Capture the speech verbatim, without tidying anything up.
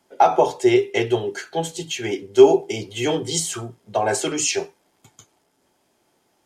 apporté est donc constitué d'eau et d'ions dissous dans la solution.